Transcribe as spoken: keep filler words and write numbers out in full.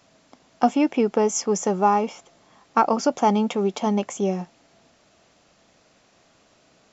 a few pupils who survived are also planning to return next year